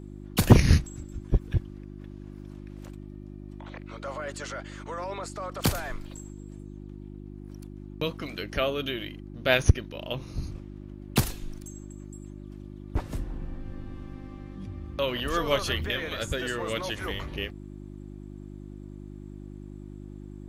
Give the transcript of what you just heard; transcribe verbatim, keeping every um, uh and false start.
Ну давайте же, we're almost out of time. Welcome to Call of Duty basketball. Oh, you were watching him? I thought you were watching me in game.